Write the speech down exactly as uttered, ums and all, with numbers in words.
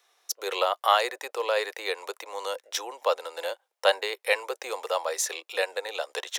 ബിർള ആയിരത്തി തൊള്ളായിരത്തി എൺപത്തി മൂന്ന് ജൂൺ പതിനൊന്നിന് തൻ്റെ എൺപത്തി ഒമ്പതാം വയസ്സിൽ ലണ്ടനിൽ അന്തരിച്ചു.